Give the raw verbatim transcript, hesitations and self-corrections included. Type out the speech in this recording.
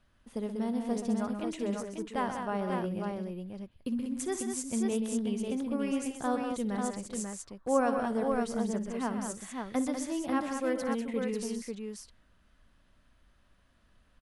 Instead of manifesting no interest without violating, violating it. It consists in making these inquiries of domestics or of other persons of the house, and of seeing afterwards when introduced